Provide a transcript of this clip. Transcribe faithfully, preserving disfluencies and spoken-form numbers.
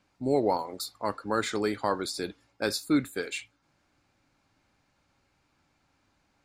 Morwongs are commercially harvested as food fish.